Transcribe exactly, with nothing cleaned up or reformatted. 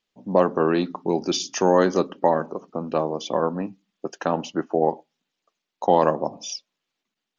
Barbaric will destroy that part of Pandava's army that comes before Kauravas.